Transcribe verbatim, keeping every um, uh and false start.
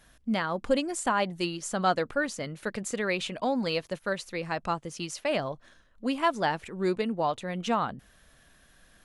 Now, putting aside the some other person for consideration only if the first three hypotheses fail, we have left Reuben, Walter, and John.